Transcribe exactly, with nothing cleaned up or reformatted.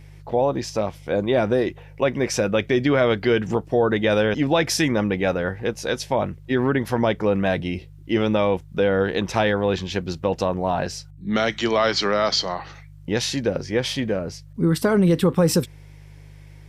Quality stuff. And yeah, they, like Nick said, like they do have a good rapport together. You like seeing them together. It's it's fun. You're rooting for Michael and Maggie, even though their entire relationship is built on lies. Maggie lies her ass off. Yes, she does. Yes, she does. We were starting to get to a place of